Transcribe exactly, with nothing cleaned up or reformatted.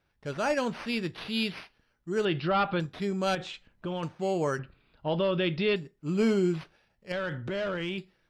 because I don't see the Chiefs really dropping too much going forward, although they did lose Eric Berry,